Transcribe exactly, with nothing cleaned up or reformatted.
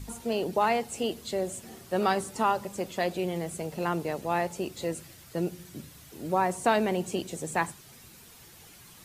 Ask me, why are teachers the most targeted trade unionists in Colombia? Why are teachers the, why are so many teachers assassinated?